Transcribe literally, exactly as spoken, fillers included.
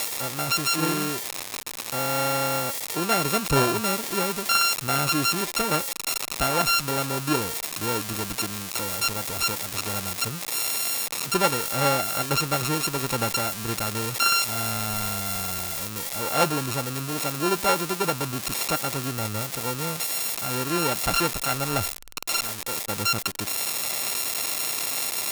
nasi si uh, ular kan, bawa ular, ya itu. Nasi si cewek tewas sebelah mobil, dia juga bikin uh, surat wasiat atau segala macam. Coba deh, uh, Anda simpang siur, coba kita baca beritanya. Uh, oh, oh, belum bisa menyimpulkan, gue lupa waktu itu gue dapat di TikTok atau gimana. Pokoknya akhirnya ya pasti tekanan lah sampai pada satu titik.